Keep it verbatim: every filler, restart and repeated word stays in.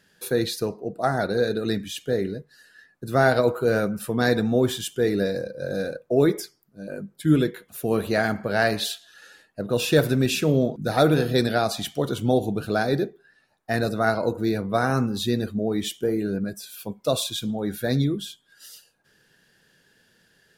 feesten op, op aarde, de Olympische Spelen. Het waren ook uh, voor mij de mooiste Spelen uh, ooit. Uh, tuurlijk, vorig jaar in Parijs heb ik als chef de mission de huidige generatie sporters mogen begeleiden. En dat waren ook weer waanzinnig mooie Spelen met fantastische mooie venues.